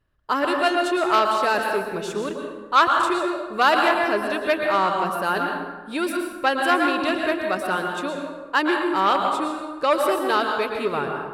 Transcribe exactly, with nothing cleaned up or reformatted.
اہربل چھُ آبشار سۭتۍ مشہوٗر اَتھ چھُ واریاہ تھزرٕ پٮ۪ٹھ آب وسان یُس پنژاہ میٹر پٮ۪ٹھ وسان چھُ امیُک آب چھُ کوثر ناگ پٮ۪ٹھ یِوان۔